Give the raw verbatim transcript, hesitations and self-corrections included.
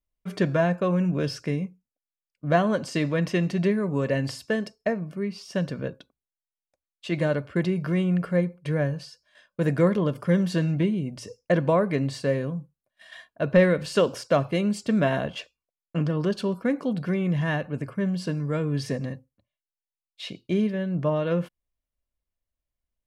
of tobacco and whiskey, Valancy went into Deerwood and spent every cent of it. She got a pretty green crepe dress with a girdle of crimson beads at a bargain sale, a pair of silk stockings to match, and a little crinkled green hat with a crimson rose in it. She even bought a